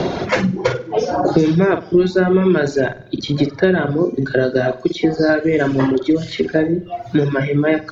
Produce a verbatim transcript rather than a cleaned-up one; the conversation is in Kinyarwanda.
Ku mpapuro zamamaza iki gitaramo bigaragara ko kizabera mu Mujyi wa Kigali mu mahema y'Akarere